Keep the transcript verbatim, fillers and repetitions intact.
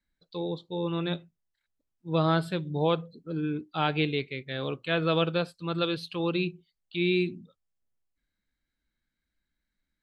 तो उसको उन्होंने वहां से बहुत ल- आगे लेके गए, और क्या जबरदस्त मतलब स्टोरी कि